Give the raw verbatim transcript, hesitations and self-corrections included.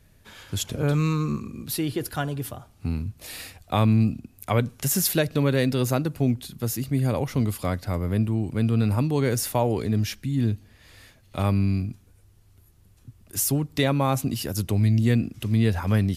Das stimmt. Ähm, sehe ich jetzt keine Gefahr. Hm. Ähm, aber das ist vielleicht nochmal der interessante Punkt, was ich mich halt auch schon gefragt habe. Wenn du, wenn du einen Hamburger S V in einem Spiel ähm, so dermaßen, ich, also dominieren, dominiert haben wir nicht.